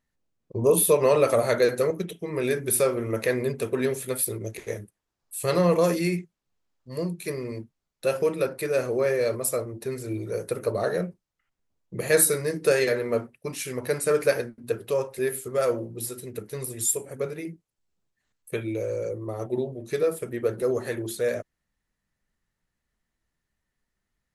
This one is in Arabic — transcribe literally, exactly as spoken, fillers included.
بص انا اقول لك على حاجه، انت ممكن تكون مليت بسبب المكان، ان انت كل يوم في نفس المكان. فانا رايي ممكن تاخد لك كده هوايه، مثلا تنزل تركب عجل، بحيث ان انت يعني ما بتكونش المكان ثابت، لا انت بتقعد تلف بقى، وبالذات انت بتنزل الصبح بدري في ال- مع جروب وكده، فبيبقى الجو حلو ساقع.